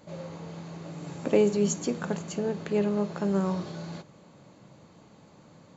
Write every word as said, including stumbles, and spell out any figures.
воспроизвести картинку первого канала